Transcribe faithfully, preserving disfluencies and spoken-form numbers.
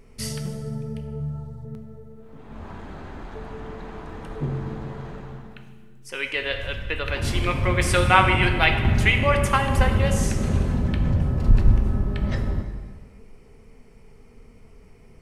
So we get a, a bit of achievement progress. So now we do it like three more times, I guess.